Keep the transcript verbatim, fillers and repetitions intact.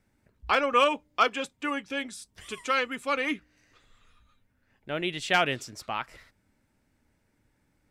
I don't know. I'm just doing things to try and be funny. No need to shout, Ensign Spock.